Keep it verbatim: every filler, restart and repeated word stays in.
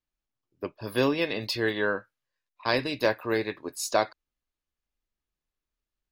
The pavilion interior highly decorated with stucco